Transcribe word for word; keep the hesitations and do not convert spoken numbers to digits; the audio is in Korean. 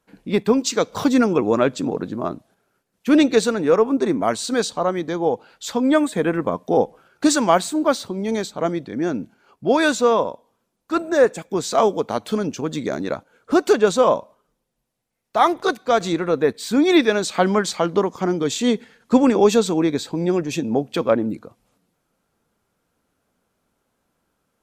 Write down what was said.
이게 덩치가 커지는 걸 원할지 모르지만 주님께서는 여러분들이 말씀의 사람이 되고 성령 세례를 받고 그래서 말씀과 성령의 사람이 되면 모여서 끝내 자꾸 싸우고 다투는 조직이 아니라 흩어져서 땅끝까지 이르러되 증인이 되는 삶을 살도록 하는 것이 그분이 오셔서 우리에게 성령을 주신 목적 아닙니까?